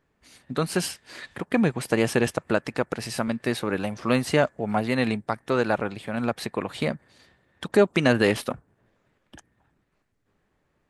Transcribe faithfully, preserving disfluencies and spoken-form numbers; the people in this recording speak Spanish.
Entonces, creo que me gustaría hacer esta plática precisamente sobre la influencia o más bien el impacto de la religión en la psicología. ¿Tú qué opinas de esto?